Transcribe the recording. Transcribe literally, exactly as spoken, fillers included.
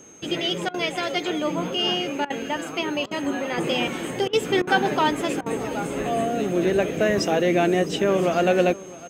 लेकिन एक सॉन्ग ऐसा होता है जो लोगों के लफ्ज़ पे हमेशा गुनगुनाते हैं, तो इस फिल्म का वो कौन सा सॉन्ग होगा? मुझे लगता है सारे गाने अच्छे और अलग अलग